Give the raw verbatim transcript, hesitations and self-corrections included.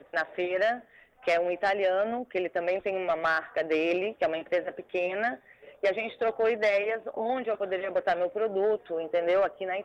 na feira, que é um italiano, que ele também tem uma marca dele, que é uma empresa pequena, e a gente trocou ideias onde eu poderia botar meu produto, entendeu? Aqui na